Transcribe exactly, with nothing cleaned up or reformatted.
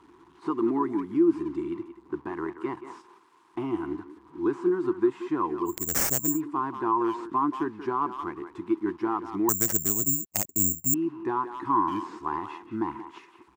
So the more you use Indeed, the better it gets. And listeners of this show will get a seventy-five dollars sponsored job credit to get your jobs more visibility at Indeed.com slash match.